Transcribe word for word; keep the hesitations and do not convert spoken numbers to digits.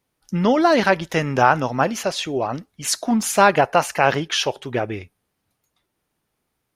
Nola eragiten da normalizazioan hizkuntza gatazkarik sortu gabe?